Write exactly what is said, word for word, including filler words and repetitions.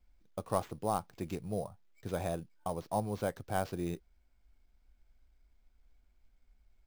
across the block to get more, because I had I was almost at capacity